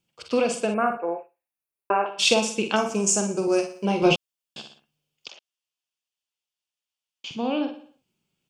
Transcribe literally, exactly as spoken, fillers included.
które z tematów dla Shasti Anfinsen były najważniejsze? Atemol